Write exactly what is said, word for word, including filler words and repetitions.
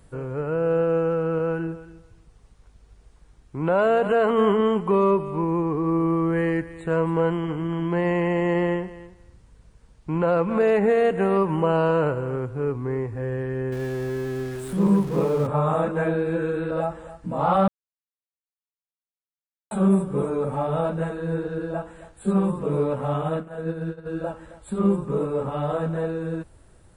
न रंगो बुए चमन में न मेहरो माह में है। सुब्हानल्लाह माँ सुब्हानल्लाह सुब्हानल्लाह सुब्हानल्लाह।